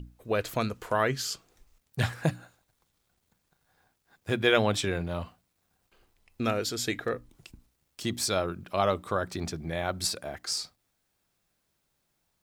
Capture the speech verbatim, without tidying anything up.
where to find the price. They don't want you to know. No, it's a secret. Keeps uh, auto-correcting to Nabs X.